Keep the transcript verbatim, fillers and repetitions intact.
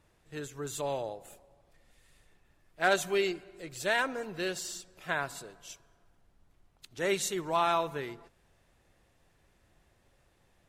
his resolve. As we examine this passage, J C Ryle, the